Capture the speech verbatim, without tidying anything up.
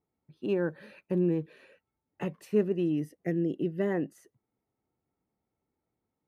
here and the activities and the events